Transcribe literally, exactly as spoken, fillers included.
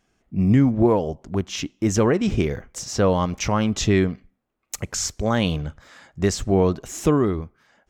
new world which is already here. So I'm trying to explain this world through